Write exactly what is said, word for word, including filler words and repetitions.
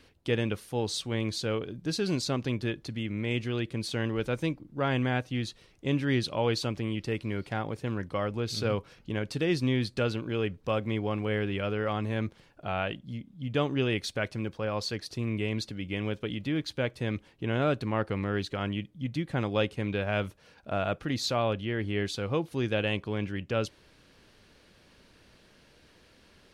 get into full swing. So this isn't something to, to be majorly concerned with. I think Ryan Matthews' injury is always something you take into account with him regardless. Mm-hmm. So, you know, today's news doesn't really bug me one way or the other on him. Uh, you, you don't really expect him to play all sixteen games to begin with, but you do expect him, you know, now that DeMarco Murray's gone, you, you do kind of like him to have uh, a pretty solid year here. So hopefully that ankle injury does